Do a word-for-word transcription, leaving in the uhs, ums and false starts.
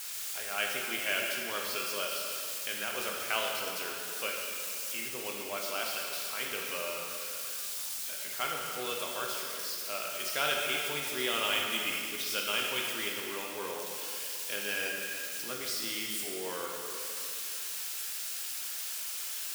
I, I think we have two more episodes left, and that was our palate cleanser. But even the one we watched last night was kind of, uh, kind of full of the heartstrings. Uh, it's got an eight point three on IMDb, which is a nine point three in the real world. And then let me see for